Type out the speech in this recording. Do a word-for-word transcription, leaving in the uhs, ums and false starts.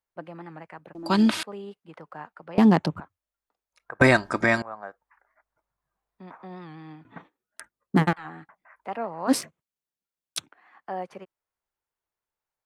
bagaimana mereka berkonflik gitu Kak. Kebayang nggak tuh Kak? Kebayang, kebayang banget. Mm-mm. Nah, terus uh, cerita